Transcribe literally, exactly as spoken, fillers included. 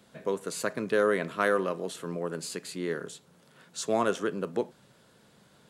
at both the secondary and higher levels for more than six years. Swan has written a book